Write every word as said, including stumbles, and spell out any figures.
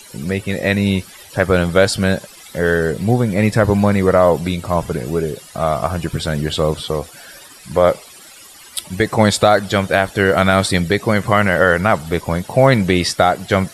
making any type of investment or moving any type of money without being confident with it uh, one hundred percent yourself. So, but Bitcoin stock jumped after announcing Bitcoin partner, or not Bitcoin, Coinbase stock jumped